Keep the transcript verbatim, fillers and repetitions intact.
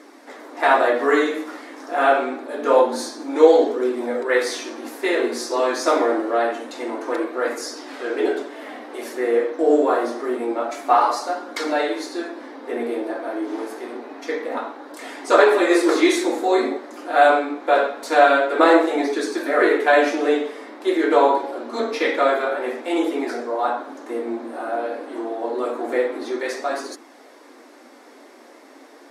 how they breathe. Um, a dog's normal breathing at rest should be fairly slow, somewhere in the range of ten or twenty breaths per minute. If they're always breathing much faster than they used to, then again that may be worth getting checked out. So hopefully this was useful for you, um, but uh, the main thing is just to very occasionally give your dog a good check over, and if anything isn't right, then uh, your local vet is your best place to